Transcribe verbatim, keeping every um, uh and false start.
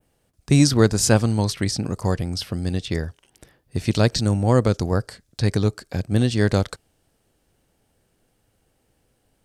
These were the seven most recent recordings from Minute Year. If you'd like to know more about the work, take a look at minute year dot com.